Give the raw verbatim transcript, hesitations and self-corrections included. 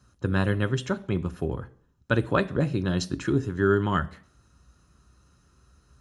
The matter never struck me before, but I quite recognize the truth of your remark.